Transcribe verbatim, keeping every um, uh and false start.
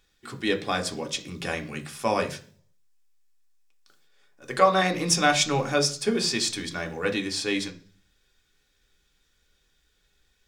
Could be a player to watch in game week five. The Ghanaian international has two assists to his name already this season.